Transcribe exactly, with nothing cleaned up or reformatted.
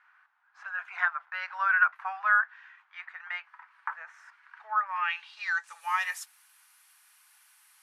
so that if you have a big loaded up folder, you can make this score line here at the widest